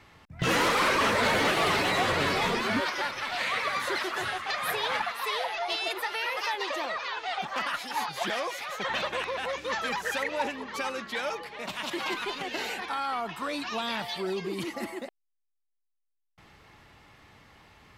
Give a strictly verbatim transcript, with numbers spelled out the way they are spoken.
It's a very funny joke. Joke? Did someone tell a joke? Oh, great laugh, Ruby.